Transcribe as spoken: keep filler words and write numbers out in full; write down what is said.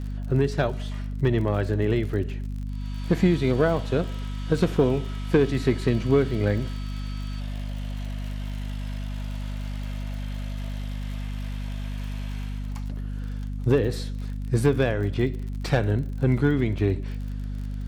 and this helps minimise any leverage. If using a router, has a full thirty-six inch working length, this is the Vari jig, tenon and grooving jig.